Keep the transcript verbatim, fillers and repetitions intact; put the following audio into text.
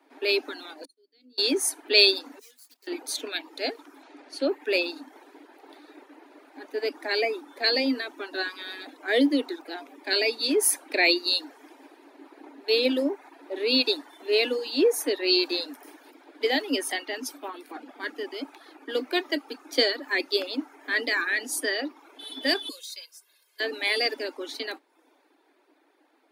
Play பண்ணுவாங்க. So then is playing, musical instrument. So playing. அடுத்தது கலை. கலை என்ன பண்ணுறாங்க? அழுதுகிட்டு இருக்காங்க. கலை is crying. Velu reading. Velu is reading. இப்படிதான் நீங்கள் சென்டென்ஸ் ஃபார்ம் பண்ணணும். அடுத்தது look at the picture again and answer the questions. அது மேலே இருக்கிற கொஸ்டினை